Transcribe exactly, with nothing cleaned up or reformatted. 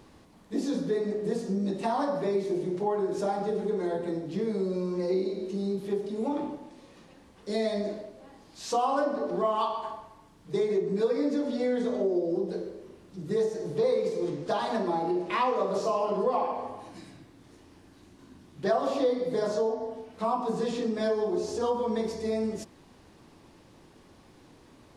This has been, this metallic vase was reported in Scientific American June eighteen fifty-one. In solid rock, dated millions of years old, this vase was dynamited out of a solid rock. Bell-shaped vessel, composition metal with silver mixed in.